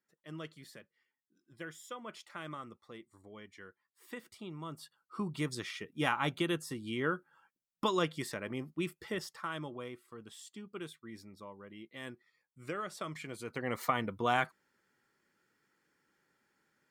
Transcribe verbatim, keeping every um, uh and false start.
And like you said, there's so much time on the plate for Voyager. fifteen months, who gives a shit? Yeah, I get it's a year, but like you said, I mean, we've pissed time away for the stupidest reasons already, and their assumption is that they're going to find a black